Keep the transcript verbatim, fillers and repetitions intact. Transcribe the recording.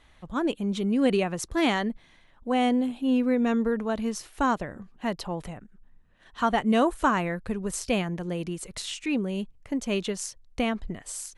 upon the ingenuity of his plan when he remembered what his father had told him, how that no fire could withstand the lady's extremely contagious dampness,